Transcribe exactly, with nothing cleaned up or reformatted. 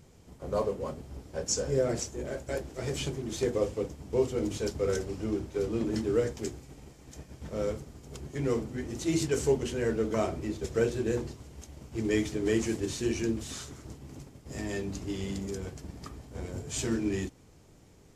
another one had said. Yeah, I, I, I have something to say about what both of them said, but I will do it a little indirectly. Uh, you know, it's easy to focus on Erdogan. He's the president. He makes the major decisions, and he uh, uh, certainly